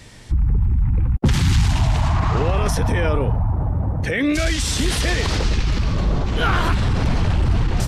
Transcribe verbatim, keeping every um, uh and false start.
終わらせてやろう。天外神聖。